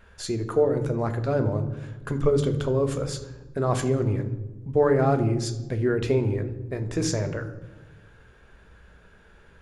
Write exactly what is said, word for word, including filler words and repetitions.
Cedar Corinth and Lacedaemon, composed of Telephus, an Ophionian, Boreades, a Eurytanian, and Tisander.